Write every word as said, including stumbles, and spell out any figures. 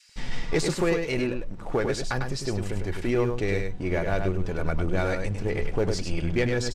Esto fue el jueves antes de un frente frío que llegará durante la madrugada entre el jueves y el viernes.